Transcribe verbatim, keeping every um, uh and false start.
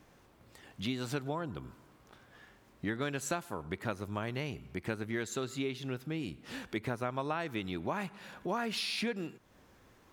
Jesus had warned them. You're going to suffer because of my name, because of your association with me, because I'm alive in you. Why, why shouldn't